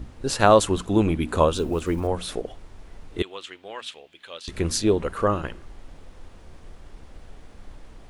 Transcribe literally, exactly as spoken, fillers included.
This house was gloomy because it was remorseful. It was remorseful because it concealed a crime.